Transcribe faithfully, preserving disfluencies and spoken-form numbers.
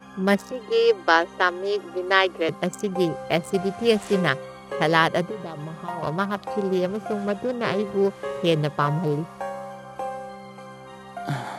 ꯃꯁꯤꯒꯤ balsamic vinaigrette ꯑꯁꯤꯒꯤ ꯑꯦꯁꯤꯗꯤꯇꯤ ꯑꯁꯤꯅ ꯁꯂꯥꯗ ꯑꯗꯨꯗ ꯃꯍꯥꯎ ꯑꯃ ꯍꯥꯞꯆꯤꯜꯂꯤ ꯑꯃꯁꯨꯡ ꯃꯗꯨꯅ ꯑꯩꯕꯨ ꯍꯦꯟꯅ ꯄꯥꯝꯍꯜꯂꯤ꯫